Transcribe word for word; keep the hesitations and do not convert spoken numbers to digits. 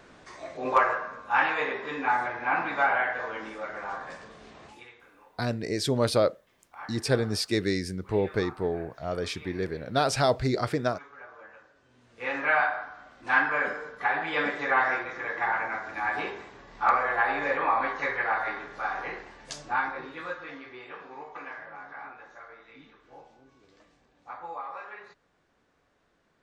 And it's almost like you're telling the skivvies and the poor people how they should be living. And that's how people, I think that...